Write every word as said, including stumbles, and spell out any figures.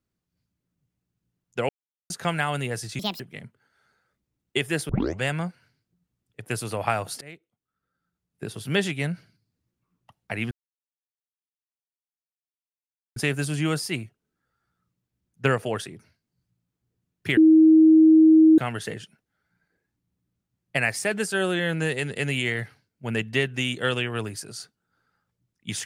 Their has come now in the S E C championship game. If this was Alabama, if this was Ohio State, if this was Michigan, I'd even say if this was U S C, they're a four seed. Period. Conversation. And I said this earlier in the in, in the year when they did the earlier releases. You